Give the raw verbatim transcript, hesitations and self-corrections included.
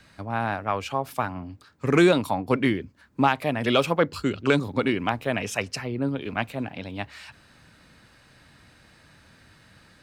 ว่าเราชอบฟังเรื่องของคนอื่นมากแค่ไหนหรือเราชอบไปเผือกเรื่องของคนอื่นมากแค่ไหนใส่ใจเรื่องคนอื่นมากแค่ไหนอะไรเงี้ย